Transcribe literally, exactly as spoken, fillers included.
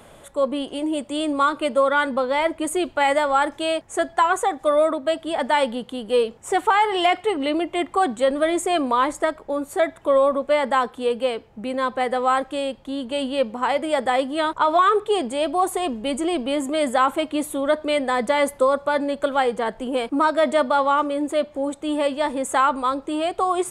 को भी इन्हीं तीन माह के दौरान बगैर किसी पैदावार के सतासठ करोड़ रुपए की अदायगी की गई। सफायर इलेक्ट्रिक लिमिटेड को जनवरी से मार्च तक उनसठ करोड़ रुपए अदा किए गए। बिना पैदावार के की गई ये भारी अदायगियां अवाम की जेबों से बिजली बिल में इजाफे की सूरत में नाजायज तौर पर निकलवाई जाती है, मगर जब अवाम इनसे पूछती है या हिसाब मांगती है तो इस